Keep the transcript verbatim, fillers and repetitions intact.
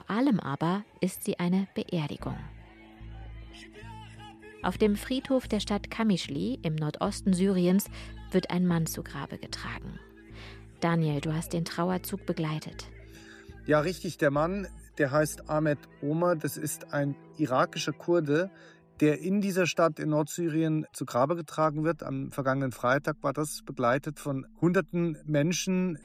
allem aber ist sie eine Beerdigung. Auf dem Friedhof der Stadt Qamischli im Nordosten Syriens wird ein Mann zu Grabe getragen. Daniel, du hast den Trauerzug begleitet. Ja, richtig. Der Mann, der heißt Ahmed Omar. Das ist ein irakischer Kurde, der in dieser Stadt in Nordsyrien zu Grabe getragen wird. Am vergangenen Freitag war das begleitet von hunderten Menschen,